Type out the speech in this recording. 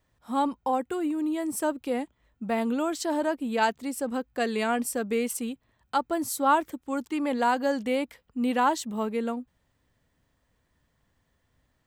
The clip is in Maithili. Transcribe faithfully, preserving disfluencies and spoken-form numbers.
हम ऑटो यूनियनसभकेँ बैंगलोर शहरक यात्रीसभक कल्याणसँ बेसी अपन स्वार्थपूर्तिमे लागल देखि निराश भऽ गेलहुँ।